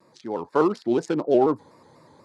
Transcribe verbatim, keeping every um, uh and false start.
your first listen or